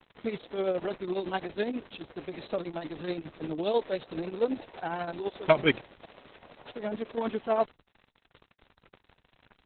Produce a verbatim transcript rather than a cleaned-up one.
piece for Rugby World magazine, which is the biggest selling magazine in the world, based in England, and also how big? three hundred, four hundred thousand.